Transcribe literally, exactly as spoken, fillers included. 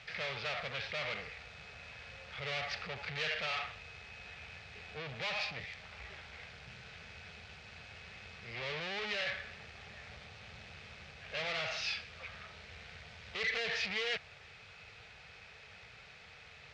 u Zapadnoj Slavoniji, hrvatskog kvijeta u Bosni i Oluje. Evo nas i pred svijet